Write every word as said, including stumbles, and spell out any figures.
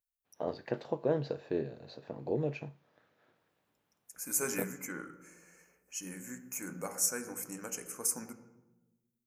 Ah, c'est quatre trois quand même, ça fait, ça fait un gros match, hein. C'est ça, j'ai vu que j'ai vu que le Barça, ils ont fini le match avec soixante-deux.